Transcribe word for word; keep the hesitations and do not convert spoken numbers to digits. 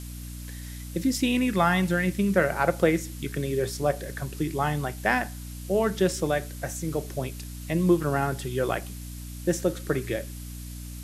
If you see any lines or anything that are out of place, you can either select a complete line like that, or just select a single point and move it around to your liking. This looks pretty good.